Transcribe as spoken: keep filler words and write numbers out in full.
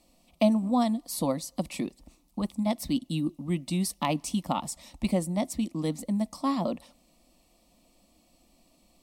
and one source of truth. With NetSuite, you reduce I T costs because NetSuite lives in the cloud.